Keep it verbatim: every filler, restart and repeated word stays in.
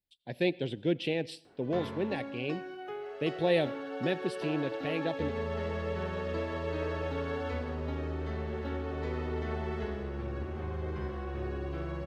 I think there's a good chance the Wolves win that game. They play a Memphis team that's banged up in the...